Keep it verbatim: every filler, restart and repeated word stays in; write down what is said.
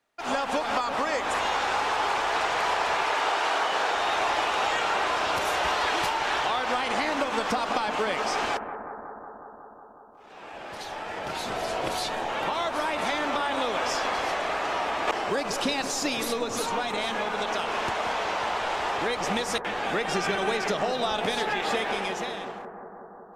L'info par Briggs. Hard right hand over the top by Briggs. Hard right hand by Lewis. Briggs can't see Lewis's right hand over the top. Briggs missing. Briggs is going to waste a whole lot of energy shaking his head.